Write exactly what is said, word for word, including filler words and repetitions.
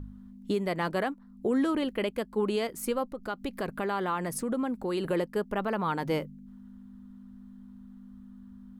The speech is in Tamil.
இந்த நகரம் உள்ளூரில் கிடைக்கக்கூடிய சிவப்பு கப்பிக் கற்களால் ஆன சுடுமண் கோயில்களுக்கு பிரபலமானது.